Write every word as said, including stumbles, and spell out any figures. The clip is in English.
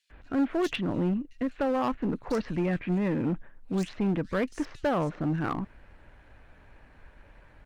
Unfortunately, it fell off in the course of the afternoon, which seemed to break the spell somehow.